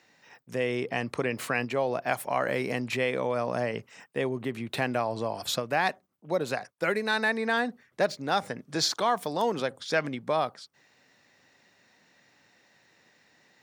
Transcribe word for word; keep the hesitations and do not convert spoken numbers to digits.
they and put in Franjola, F R A N J O L A, they will give you ten dollars off. So that, what is that, thirty-nine ninety-nine? That's nothing. This scarf alone is like seventy bucks.